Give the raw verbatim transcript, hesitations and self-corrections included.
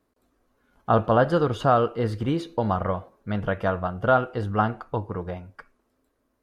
El pelatge dorsal és gris o marró, mentre que el ventral és blanc o groguenc.